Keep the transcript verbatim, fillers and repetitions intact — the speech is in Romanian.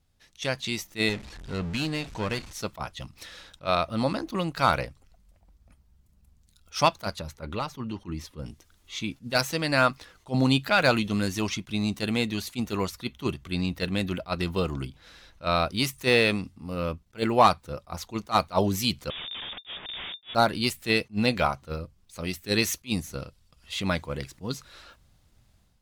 ceea ce este bine, corect să facem. În momentul în care șoapta aceasta, glasul Duhului Sfânt și de asemenea comunicarea lui Dumnezeu și prin intermediul Sfintelor Scripturi, prin intermediul adevărului, este preluată, ascultată, auzită, dar este negată sau este respinsă, și mai corect spus,